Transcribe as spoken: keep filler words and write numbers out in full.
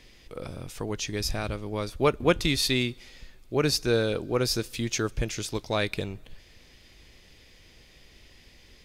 uh, for what you guys had of it was. What what do you see? What is the what does the future of Pinterest look like? And